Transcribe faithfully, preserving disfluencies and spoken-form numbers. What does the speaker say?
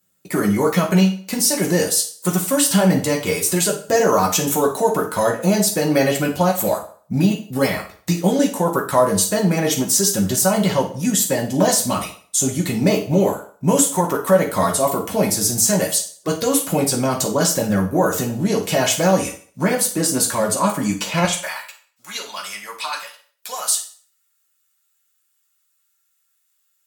In your company, consider this. For the first time in decades, there's a better option for a corporate card and spend management platform. Meet Ramp, the only corporate card and spend management system designed to help you spend less money so you can make more. Most corporate credit cards offer points as incentives, but those points amount to less than their worth in real cash value. Ramp's business cards offer you cash back, real money in your pocket. Plus,